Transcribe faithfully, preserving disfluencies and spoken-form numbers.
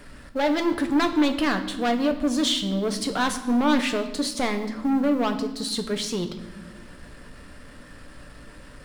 Levin could not make out why the opposition was to ask the marshal to stand whom they wanted to supersede.